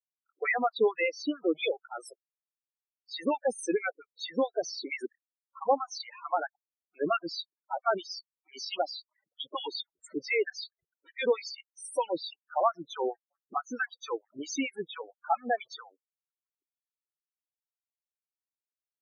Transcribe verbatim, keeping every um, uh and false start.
小山町で震度にを観測。静岡市駿河区、静岡市清水区、浜松市浜中、沼津市、熱海市、三島市、伊東市、藤枝市、袋井市、裾野市、河津町、松崎町、西伊豆町、神奈川町。